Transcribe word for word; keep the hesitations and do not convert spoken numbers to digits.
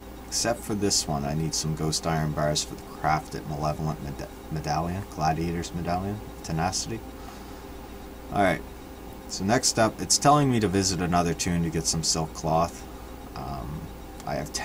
Except for this one, I need some ghost iron bars for the crafted malevolent med medallion, gladiator's medallion, tenacity. Alright, so next up, it's telling me to visit another tomb to get some silk cloth. Um, I have